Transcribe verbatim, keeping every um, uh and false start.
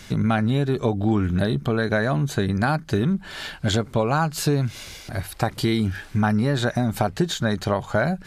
maniery ogólnej, polegającej na tym, że Polacy w takiej manierze emfatycznej trochę